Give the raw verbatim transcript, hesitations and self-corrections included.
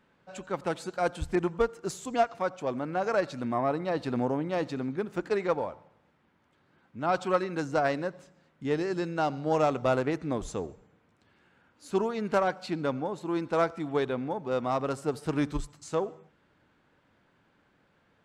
ቹ ከፍታችሁ ስቃችሁ ስትሄዱበት እሱም ያቅፋችኋል መናገር አይችልም አማርኛ አይችልም ኦሮምኛ አይችልም ግን ፍቅር ይገባዋል ናቹራሊ እንደዛ አይነት የልዕልና ሞራል ባለቤት ነው ሰው ስሩ ኢንተራክሽን ደግሞ ስሩ ኢንተራክቲቭ ወይ ደግሞ በማህበረሰብ ስሪት ውስጥ ሰው